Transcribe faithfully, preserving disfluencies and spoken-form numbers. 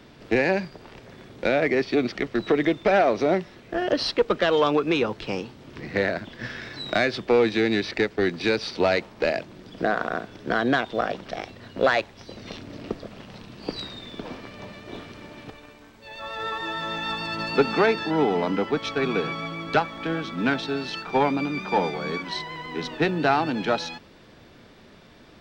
Yeah? I guess you and Skipper are pretty good pals, huh? Uh, Skipper got along with me okay. Yeah. I suppose you and your Skipper are just like that. Nah, nah, not like that. Like... The great rule under which they live, doctors, nurses, corpsmen, and corpswaves, is pinned down in just